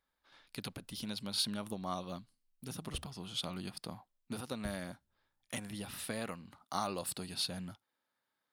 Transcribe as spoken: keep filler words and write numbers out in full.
και το πετύχαινες μέσα σε μια εβδομάδα, δεν θα προσπαθούσες άλλο γι' αυτό. Δεν θα ήταν ενδιαφέρον άλλο αυτό για σένα.